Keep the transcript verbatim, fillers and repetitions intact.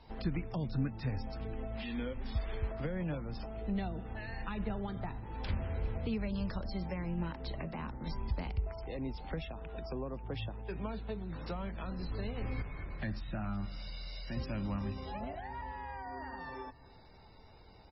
to the ultimate test. You nervous? Very nervous. No, I don't want that. The Iranian culture is very much about respect. And it's pressure. It's a lot of pressure that most people don't understand. It's, um, it's overwhelming.